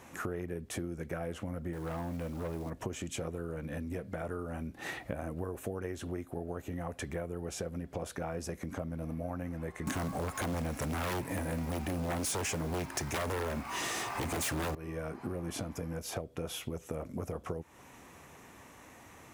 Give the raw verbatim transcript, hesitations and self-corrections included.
created to the guys want to be around and really want to push each other and, and get better. And uh, we're four days a week, we're working out together with seventy plus guys. They can come in in the morning and they can come or come in at the night, and then we do one session a week together, and I think it's really, uh, really something that's helped us with, uh, with our program.